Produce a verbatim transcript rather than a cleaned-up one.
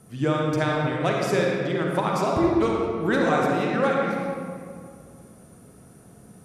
young talent here. Like you said, De'Aaron Fox, a lot of people don't realize it. You're right.